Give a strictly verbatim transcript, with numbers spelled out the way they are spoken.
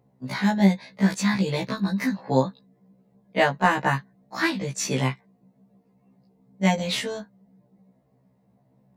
他们到家里来帮忙干活，让爸爸快乐起来。奶奶说：